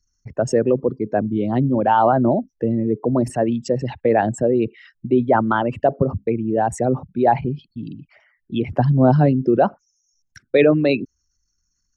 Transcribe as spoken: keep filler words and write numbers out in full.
Cuesta hacerlo porque también añoraba, ¿no? Tener como esa dicha, esa esperanza de, de llamar esta prosperidad hacia los viajes y, y estas nuevas aventuras. Pero me,